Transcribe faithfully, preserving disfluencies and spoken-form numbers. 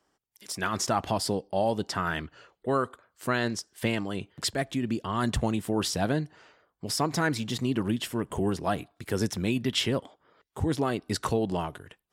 It's nonstop hustle all the time. Work, friends, family, expect you to be on twenty-four seven. Well, sometimes you just need to reach for a Coors Light because it's made to chill. Coors Light is cold lagered,